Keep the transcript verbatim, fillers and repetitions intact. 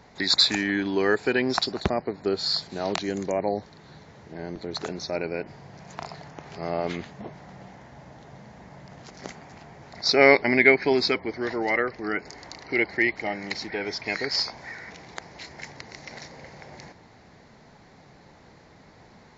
These two lure fittings to the top of this Nalgene bottle, and there's the inside of it. Um, so I'm going to go fill this up with river water. We're at Puda Creek on U C Davis campus.